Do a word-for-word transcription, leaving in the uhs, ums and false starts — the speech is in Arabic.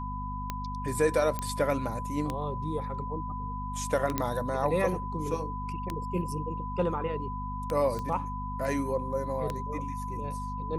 ازاي تعرف تشتغل مع تيم، اه دي حاجه مهمه. تشتغل مع جماعه اللي هي وتاخد كورسات. الكوميونيكيشن سكيلز اللي انت بتتكلم عليها دي. اه دي صح. ايوه الله ينور عليك، دي اللي سكيلز. ان